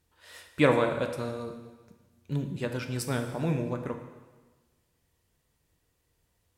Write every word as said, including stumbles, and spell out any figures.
Первое- это, ну, я даже не знаю, по-моему, во-первых